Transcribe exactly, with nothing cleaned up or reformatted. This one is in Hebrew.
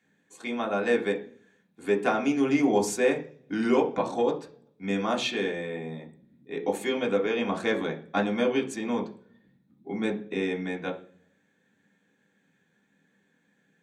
צריכים על הלב, ו, ותאמינו לי, הוא עושה לא פחות ממה שאופיר מדבר עם החבר'ה. אני אומר ברצינות, הוא מדבר...